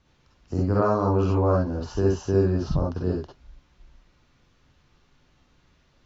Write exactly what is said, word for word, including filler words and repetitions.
игра на выживание все серии смотреть